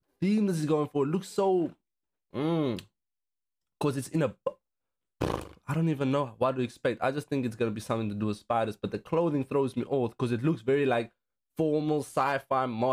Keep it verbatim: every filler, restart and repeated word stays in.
theme this is going for. It looks so, mm, cause it's in a, I don't even know what to expect. I just think it's gonna be something to do with spiders, but the clothing throws me off because it looks very like formal sci-fi modern.